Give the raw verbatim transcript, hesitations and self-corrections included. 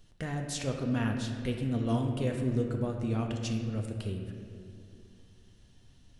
Tad struck a match, taking a long, careful look about the outer chamber of the cave.